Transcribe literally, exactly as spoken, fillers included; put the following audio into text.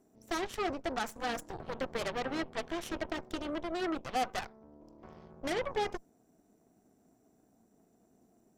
සංශෝධිත bus ගාස්තු හෙට පෙරවරුවේ ප්‍රකාශයට පත් කිරීමට නියමිත ඇත. මෙවැනි